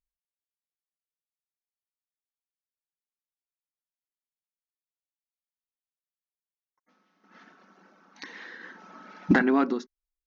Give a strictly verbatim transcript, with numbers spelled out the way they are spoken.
धन्यवाद दोस्तों।